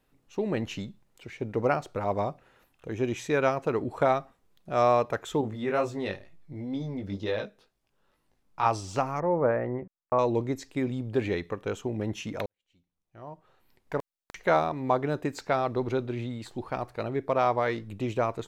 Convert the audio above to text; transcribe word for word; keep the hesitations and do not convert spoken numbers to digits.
jsou menší, což je dobrá zpráva, takže když si je dáte do ucha, tak jsou výrazně míň vidět a zároveň logicky líp držej, protože jsou menší a lehčí. Jo? Krabička magnetická dobře drží, sluchátka nevypadávají, když dáte